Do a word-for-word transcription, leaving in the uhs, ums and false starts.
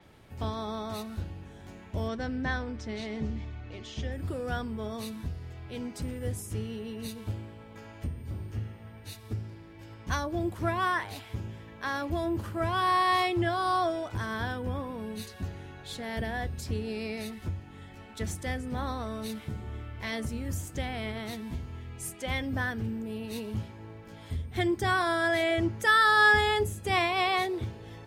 Fall, or the mountain, it should crumble into the sea. I won't cry, I won't cry, no, I won't shed a tear, just as long as you stand, stand by me. And darling, darling, stand